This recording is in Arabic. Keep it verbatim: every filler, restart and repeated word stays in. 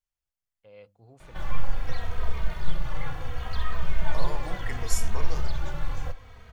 آه، كهوف الأمل. اه ممكن، بس برضه